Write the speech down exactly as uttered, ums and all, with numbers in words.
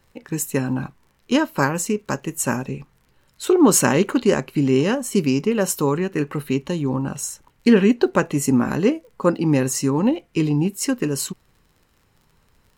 cristiana e a farsi battezzare. Sul mosaico di Aquileia si vede la storia del profeta Jonas, il rito battesimale con immersione e l'inizio della sua